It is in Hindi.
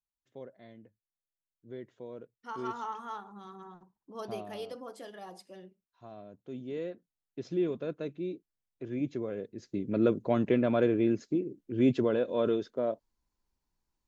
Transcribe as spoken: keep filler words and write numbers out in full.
फॉर एंड, वेट फॉर हाँ हाँ हाँ ट्विस्ट। हाँ हाँ हाँ, बहुत देखा, ये तो हाँ बहुत चल रहा है आजकल। हाँ, तो ये इसलिए होता है ताकि रीच बढ़े इसकी, मतलब कंटेंट हमारे रील्स की रीच बढ़े और उसका